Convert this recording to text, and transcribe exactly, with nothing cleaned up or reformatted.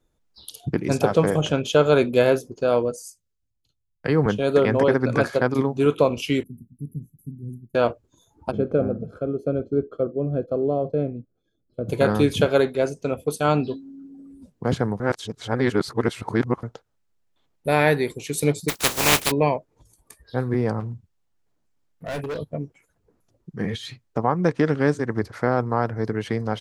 انت بتنفع بالإسعافات. عشان تشغل الجهاز بتاعه بس، أيوة، ما عشان انت يقدر يعني ان انت هو كده يت... ما انت بتدخله. بتديله تنشيط، انت بتديله تنشيط الجهاز بتاعه، عشان انت لما مم. تدخله ثاني اكسيد الكربون هيطلعه تاني، فانت كده بتبتدي اه تشغل الجهاز التنفسي عنده. ماشي، ما فيهاش مش عندي غير سهولة الشخيط فقط. لا عادي، يخش ثاني اكسيد الكربون هيطلعه. كان بيه يا عم. عادي بقى كمل. ماشي، طب عندك ايه الغاز اللي بيتفاعل مع الهيدروجين